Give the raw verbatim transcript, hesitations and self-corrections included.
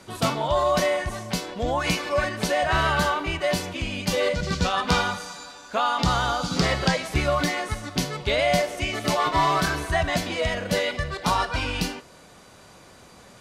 tus amores, muy cruel será mi desquite. Jamás, jamás me traiciones, que si tu amor se me pierde,